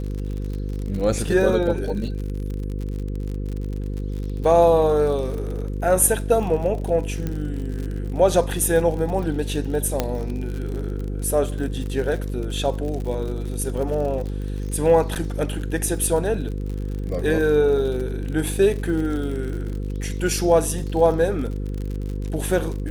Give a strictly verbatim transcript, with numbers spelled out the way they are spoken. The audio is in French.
Ouais, c'était quoi le compromis? Bah, euh, à un certain moment, quand tu... Moi, j'apprécie énormément le métier de médecin, hein. Euh, Ça, je le dis direct, euh, chapeau. Bah, c'est vraiment, c'est vraiment un truc, un truc d'exceptionnel. Et D'accord. euh, le fait que tu te choisis toi-même pour faire